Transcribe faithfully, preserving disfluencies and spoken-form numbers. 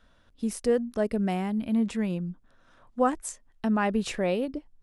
He stood like a man in a dream. "What? Am I betrayed?"